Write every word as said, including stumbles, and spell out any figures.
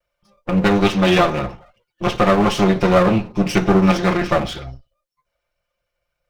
amb veu desmaiada. Les paraules se li tallaven, potser per una esgarrifança.